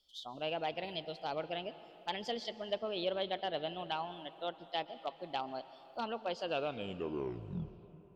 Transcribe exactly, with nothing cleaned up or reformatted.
Strong रहेगा bye करेंगे, नहीं तो उसको अवॉइड करेंगे। फाइनेंशियल स्टेटमेंट देखोगे year wise data, revenue down, net worth ठीक ठाक है, प्रॉफिट डाउन है, तो हम लोग पैसा ज़्यादा नहीं दोगे।